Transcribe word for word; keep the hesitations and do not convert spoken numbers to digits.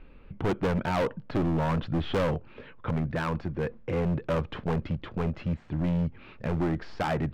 put them out to launch the show. We're coming down to the end of twenty twenty-three, and we're excited